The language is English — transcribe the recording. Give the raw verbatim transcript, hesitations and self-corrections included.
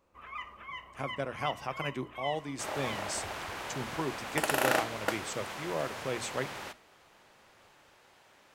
have better health? How can I do all these things to improve, to get to where I want to be? So if you are at a place right